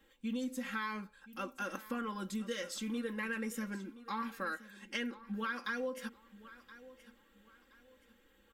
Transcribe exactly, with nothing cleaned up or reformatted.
You need to have a, a funnel to do this. You need a nine ninety-seven offer. And while I will tell